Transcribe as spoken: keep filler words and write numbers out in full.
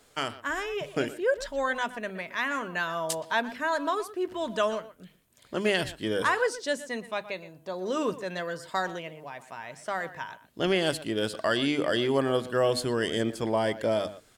Uh, I if you tore enough in a man, I don't know. I'm kind of like most people don't. Let me ask you this. I was just in fucking Duluth and there was hardly any Wi-Fi. Sorry, Pat. Let me ask you this: Are you are you one of those girls who are into like uh,